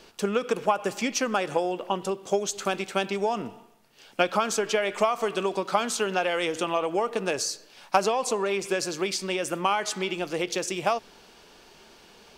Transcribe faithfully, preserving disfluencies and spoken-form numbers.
to look at what the future might hold until post twenty twenty-one. Now, Councillor Jerry Crawford, the local councillor in that area who's done a lot of work in this, has also raised this as recently as the March meeting of the H S E Health.